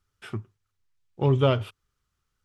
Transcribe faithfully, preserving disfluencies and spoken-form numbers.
Or that